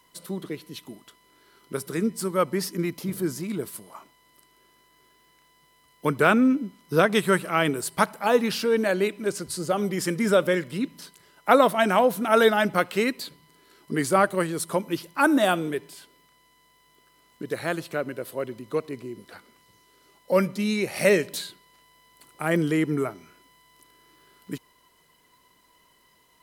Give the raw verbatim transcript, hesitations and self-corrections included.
Das tut richtig gut. Und das dringt sogar bis in die tiefe Seele vor. Und dann sage ich euch eines, packt all die schönen Erlebnisse zusammen, die es in dieser Welt gibt, alle auf einen Haufen, alle in ein Paket. Und ich sage euch, es kommt nicht annähernd mit, mit der Herrlichkeit, mit der Freude, die Gott dir geben kann. Und die hält ein Leben lang.